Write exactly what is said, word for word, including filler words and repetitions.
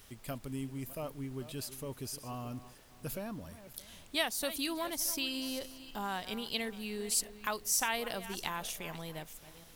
company, we thought we would just focus on the family. Yeah, so if you want to see uh, any interviews outside of the Ash family that